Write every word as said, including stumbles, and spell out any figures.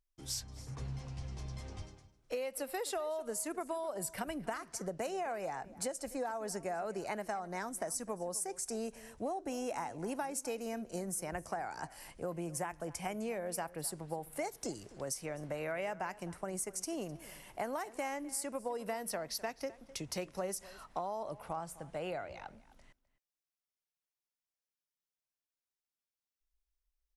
It's official. The Super Bowl is coming back to the Bay Area. Just a few hours ago, the N F L announced that Super Bowl sixty will be at Levi Stadium in Santa Clara. It will be exactly ten years after Super Bowl fifty was here in the Bay Area back in twenty sixteen. And like then, Super Bowl events are expected to take place all across the Bay Area.